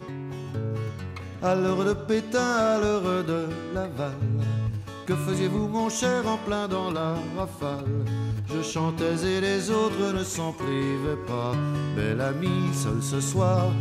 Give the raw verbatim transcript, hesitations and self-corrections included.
À l'heure de Pétain, à l'heure de Laval, que faisiez-vous mon cher en plein dans la rafale? Je chantais et les autres ne s'en privaient pas. Bel ami, seul ce soir,